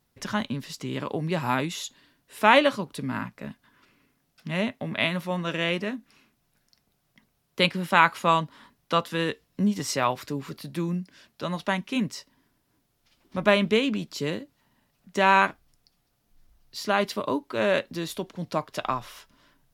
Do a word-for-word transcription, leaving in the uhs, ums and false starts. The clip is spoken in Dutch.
te gaan investeren om je huis veilig ook te maken. Hè? Om een of andere reden denken we vaak van dat we niet hetzelfde hoeven te doen dan als bij een kind. Maar bij een babytje, daar sluiten we ook uh, de stopcontacten af.